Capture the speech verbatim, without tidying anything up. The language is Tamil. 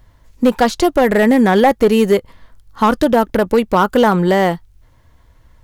நீ கஷ்டப்படுறன்னு நல்லா தெரியுது. ஆர்த்தோ டாக்டர போய் பார்க்கலாம்ல?